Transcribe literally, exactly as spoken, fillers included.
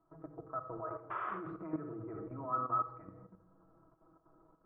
press away. Understandably, given Elon Musk and